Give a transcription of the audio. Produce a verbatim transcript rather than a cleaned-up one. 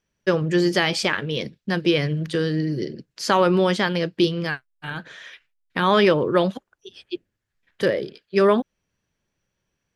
对，我们就是在下面那边，就是稍微摸一下那个冰啊，然后有融化一些，对，有融